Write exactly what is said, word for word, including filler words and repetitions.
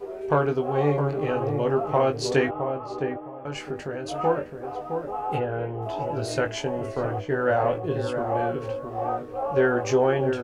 part of the wing, and the motor pod stay pod stay for transport, and the section from here out is removed. They're joined